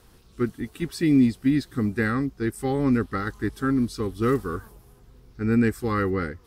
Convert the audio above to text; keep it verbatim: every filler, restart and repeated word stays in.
But you keep seeing these bees come down, they fall on their back, they turn themselves over, and then they fly away.